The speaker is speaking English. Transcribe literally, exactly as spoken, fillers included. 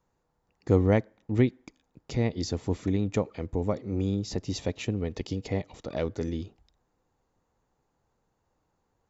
geriatric care is A fulfilling job and provides me satisfaction when taking care of the elderly